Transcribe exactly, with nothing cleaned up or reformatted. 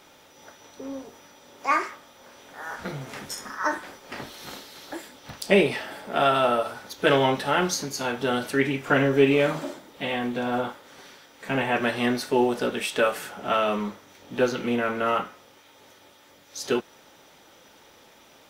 Hey, uh, it's been a long time since I've done a three D printer video, and uh, kind of had my hands full with other stuff. Um, doesn't mean I'm not still